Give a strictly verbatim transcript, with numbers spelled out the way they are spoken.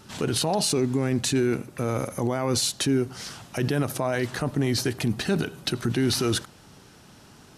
but it's also going to uh, allow us to identify companies that can pivot to produce those